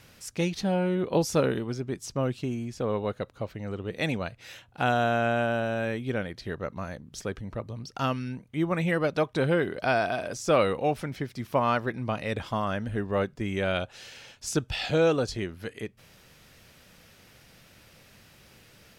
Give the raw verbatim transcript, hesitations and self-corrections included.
Skeeto. Also, it was a bit smoky, so I woke up coughing a little bit. Anyway, uh, you don't need to hear about my sleeping problems. Um, you want to hear about Doctor Who. Uh, so, Orphan fifty-five, written by Ed Heim, who wrote the uh, superlative... It